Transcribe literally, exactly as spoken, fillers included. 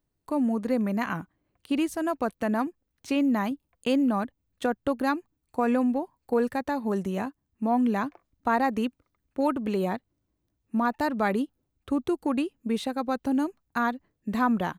ᱠᱚ ᱢᱩᱫᱽᱨᱮ ᱢᱮᱱᱟᱜᱼᱟ ᱠᱤᱨᱤᱥᱚᱱᱚᱯᱚᱛᱛᱚᱱᱚᱢ, ᱪᱮᱱᱱᱟᱭ, ᱮᱱᱱᱚᱨ, ᱪᱚᱴᱴᱚᱜᱽᱨᱟᱢ, ᱠᱚᱞᱚᱢᱵᱚ, ᱠᱳᱞᱠᱟᱛᱟ-ᱦᱚᱞᱫᱤᱭᱟ, ᱢᱚᱝᱞᱟ, ᱯᱟᱨᱟᱫᱤᱯ, ᱯᱳᱨᱴ ᱵᱞᱮᱭᱟᱨ, ᱢᱟᱛᱟᱨᱵᱟᱲᱤ, ᱛᱷᱩᱛᱷᱩᱠᱩᱰᱤ, ᱵᱤᱥᱟᱠᱷᱟᱯᱚᱛᱛᱚᱱᱚᱢ ᱟᱨ ᱫᱷᱟᱢᱨᱟ ᱾